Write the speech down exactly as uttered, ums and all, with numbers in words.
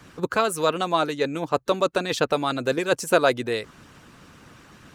Abkhaz ವರ್ಣಮಾಲೆಯನ್ನು ಹತ್ತೊಂಬತ್ತನೇ ಶತಮಾನದಲ್ಲಿ ರಚಿಸಲಾಗಿದೆ.